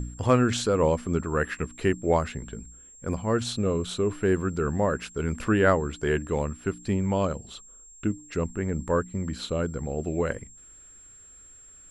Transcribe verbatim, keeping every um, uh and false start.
The hunters set off in the direction of Cape Washington, and the hard snow so favored their march that in three hours they had gone fifteen miles, Duke jumping and barking beside them all the way.